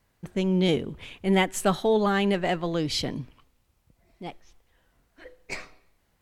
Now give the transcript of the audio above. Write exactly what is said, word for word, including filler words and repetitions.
something new, and that's the whole line of evolution. Next.